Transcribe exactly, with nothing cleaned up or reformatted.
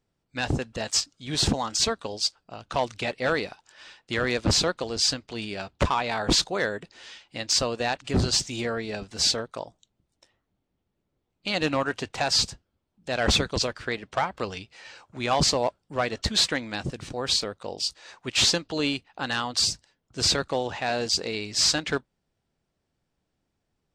method that's useful on circles uh, called getArea. The area of a circle is simply uh, pi r squared, and so that gives us the area of the circle. And in order to test that our circles are created properly, we also write a two-string method for circles, which simply announce the circle has a center